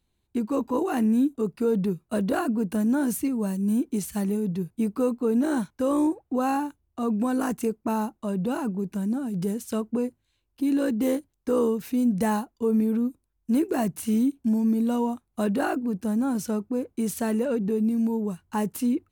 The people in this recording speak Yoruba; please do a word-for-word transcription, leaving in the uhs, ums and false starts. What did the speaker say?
Ìkookò wà ní òkè odò, ọ̀dọ́-àgùntàn náà sì wà ní ìsàlẹ̀ odò. Ìkookò náà tó ń wá ọgbọ́n láti pa ọ̀dọ́-àgùntàn náà jẹ sọ pé, "Kí ló dé tó o fi ń da omi rú nígbà tí mo mumi lọ́wọ́?" Ọ̀dọ́-àgùntàn náà sọ pé, "Ìsàlẹ̀ odò ni mo wà àti